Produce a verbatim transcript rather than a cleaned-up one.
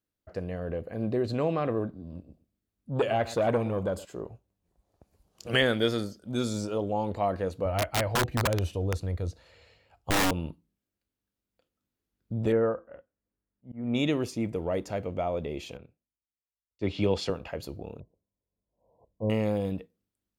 the narrative. And there's no amount of, actually, I don't know if that's true. Man, this is this is a long podcast, but I, I hope you guys are still listening, because um, there you need to receive the right type of validation to heal certain types of wounds. And